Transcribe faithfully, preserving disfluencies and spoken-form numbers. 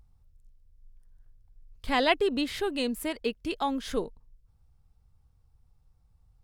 খেলাটি বিশ্ব গেমসের একটি অংশ।